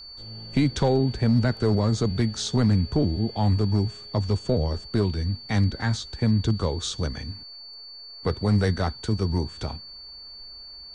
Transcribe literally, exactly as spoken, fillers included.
He told him that there was a big swimming pool on the roof of the fourth building and asked him to go swimming. But when they got to the rooftop,